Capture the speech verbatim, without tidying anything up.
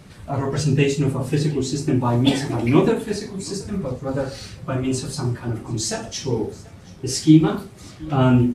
a representation of a physical system by means of another physical system, but rather by means of some kind of conceptual schema. And